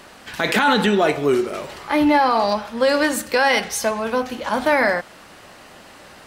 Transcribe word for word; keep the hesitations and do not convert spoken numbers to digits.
I kind of do like Lou though. I know, Lou is good, so what about the other?